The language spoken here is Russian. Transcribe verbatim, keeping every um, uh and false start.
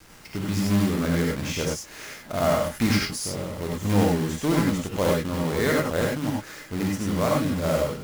что без нее, наверное, сейчас а, впишется вот в новую историю, наступает новая эра, поэтому Валентина Ивановна, да,